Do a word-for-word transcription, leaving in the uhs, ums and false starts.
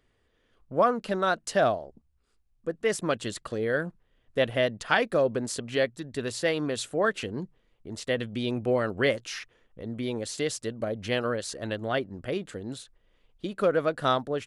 One cannot tell, but this much is clear, that had Tycho been subjected to the same misfortune, instead of being born rich and being assisted by generous and enlightened patrons, he could have accomplished